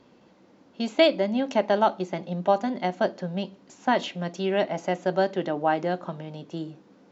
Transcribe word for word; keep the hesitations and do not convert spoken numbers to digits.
he said the new catalogue is an important effort to make such material accessible to the wider community